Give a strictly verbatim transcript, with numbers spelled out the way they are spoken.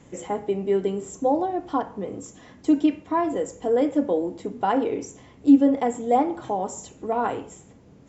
have been building smaller apartments to keep prices palatable to buyers even as land costs rise.